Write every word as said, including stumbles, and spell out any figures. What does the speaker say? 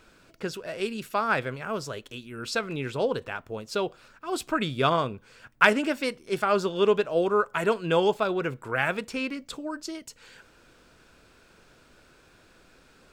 Because eighty-five, I mean, I was like eight or seven years old at that point. So I was pretty young. I think if it if I was a little bit older, I don't know if I would have gravitated towards it.